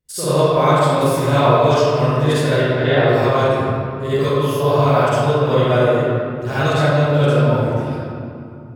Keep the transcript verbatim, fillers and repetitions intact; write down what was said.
ଶହ ପାଞ୍ଚ ମସିହା ଅଗଷ୍ଟ ଅଣତିରିଶ ତାରିଖରେ ଆଲାହାବାଦରେ ଏକ କୁଶୱାହା ରାଜପୁତ ପରିବାରରେ ଧ୍ୟାନଚାନ୍ଦଙ୍କର ଜନ୍ମ ହୋଇଥିଲା।